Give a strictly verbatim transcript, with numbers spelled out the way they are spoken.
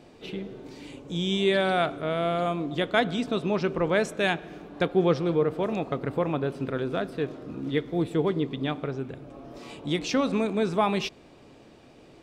і е, яка дійсно зможе провести таку важливу реформу, як реформа децентралізації, яку сьогодні підняв президент. Якщо ми, ми з вами